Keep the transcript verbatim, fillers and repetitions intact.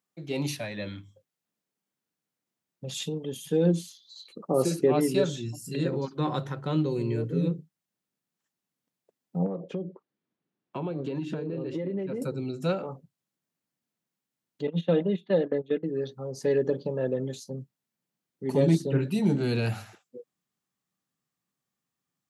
Geniş aile mi? Şimdi söz askeri Asker dizisi. Orada Atakan da oynuyordu. Ama çok Ama geniş aileyle kıyasladığımızda ha. Geniş aile işte eğlencelidir. Hani seyrederken eğlenirsin. Komiktir değil mi böyle?